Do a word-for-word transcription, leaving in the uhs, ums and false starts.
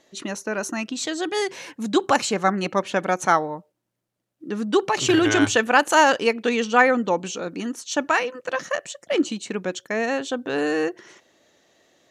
miasto raz na jakiś czas, żeby w dupach się wam nie poprzewracało. W dupach się nie. ludziom przewraca, jak dojeżdżają dobrze, więc trzeba im trochę przykręcić śrubeczkę, żeby